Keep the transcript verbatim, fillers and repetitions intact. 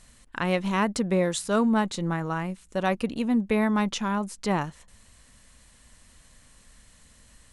I have had to bear so much in my life that I could even bear my child's death.